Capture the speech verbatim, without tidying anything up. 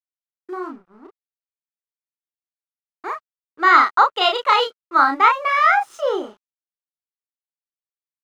ん？まあ、オッケー、理解。問題なーし。